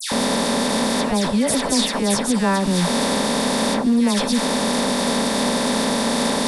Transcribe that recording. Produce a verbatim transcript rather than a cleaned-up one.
Bei dir ist das schwer zu sagen. Niemals.